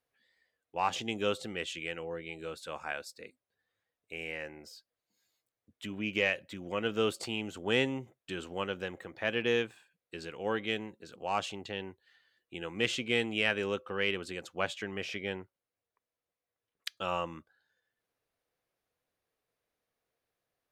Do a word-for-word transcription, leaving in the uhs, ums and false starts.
Washington goes to Michigan, Oregon goes to Ohio State. And do we get, do one of those teams win? Does one of them competitive? Is it Oregon? Is it Washington? You know, Michigan, yeah, they look great. It was against Western Michigan. Um,